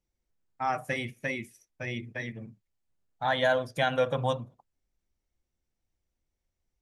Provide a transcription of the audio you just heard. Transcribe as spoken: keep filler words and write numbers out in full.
हाँ सही सही सही सही बोल। हाँ यार उसके अंदर तो बहुत।